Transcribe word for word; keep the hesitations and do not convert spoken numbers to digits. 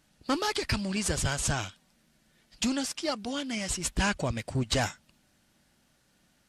Mamake akamuuliza sasa, "Juu nasikia bwana ya sister yako amekuja."